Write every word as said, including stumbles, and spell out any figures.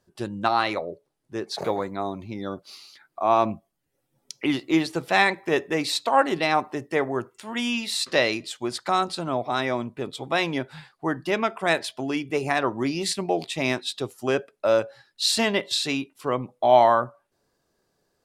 denial that's going on here um, is, is the fact that they started out that there were three states, Wisconsin, Ohio, and Pennsylvania, where Democrats believed they had a reasonable chance to flip a Senate seat from R